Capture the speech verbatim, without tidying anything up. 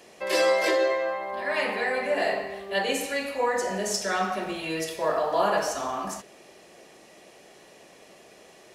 All right, very good. Now these three chords and this strum can be used for a lot of songs.